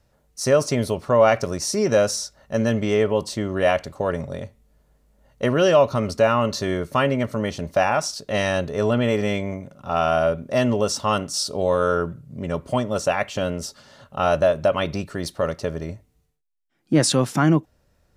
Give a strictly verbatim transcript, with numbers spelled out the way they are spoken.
Sales teams will proactively see this and then be able to react accordingly. It really all comes down to finding information fast and eliminating uh, endless hunts or you know, pointless actions uh, that, that might decrease productivity. Yeah, so a final